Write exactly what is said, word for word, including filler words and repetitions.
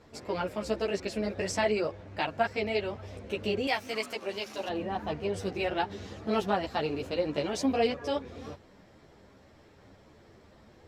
Con Alfonso Torres, que es un empresario cartagenero que quería hacer este proyecto realidad aquí en su tierra, no nos va a dejar indiferente, ¿no? Es un proyecto